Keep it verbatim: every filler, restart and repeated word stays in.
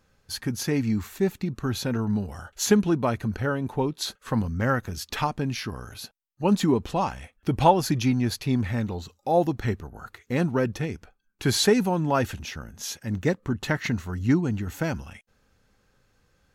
could save you fifty percent or more simply by comparing quotes from America's top insurers. Once you apply, the Policy Genius team handles all the paperwork and red tape to save on life insurance and get protection for you and your family.